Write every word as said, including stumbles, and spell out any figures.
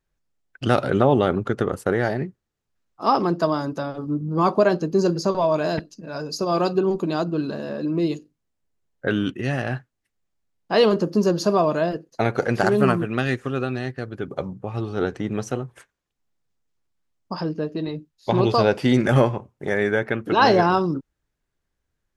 لا لا والله، ممكن تبقى سريعة يعني. اه، ما انت ما انت معاك ورقه، انت بتنزل بسبع ورقات، السبع ورقات دول ممكن يعدوا ال مية. ال ياه. ايوه، ما انت بتنزل بسبع ورقات. انا ك... انت في عارف انا في منهم دماغي كل ده ان هي كانت بتبقى ب واحد وثلاثين مثلا. واحد وتلاتين ايه نقطه؟ واحد وثلاثين اه، يعني ده كان في لا يا دماغي. عم،